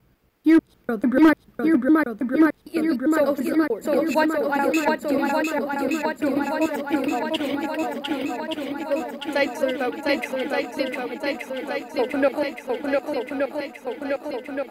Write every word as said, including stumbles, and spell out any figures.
Your brother, your brother, your brother, your brother. So what? So what? What? What? What? What? What? What? What?